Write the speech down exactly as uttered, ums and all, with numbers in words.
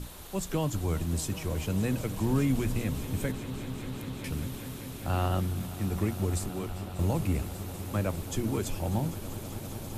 What's God's word in this situation? And then agree with him. In fact, um, in the Greek word is the word logia, made up of two words, homo